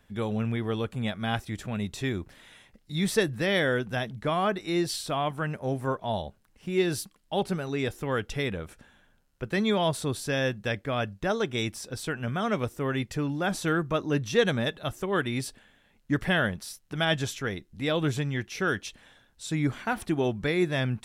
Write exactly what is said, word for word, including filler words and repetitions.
ago when we were looking at Matthew twenty-two. You said there that God is sovereign over all. He is ultimately authoritative. But then you also said that God delegates a certain amount of authority to lesser but legitimate authorities, your parents, the magistrate, the elders in your church. So you have to obey them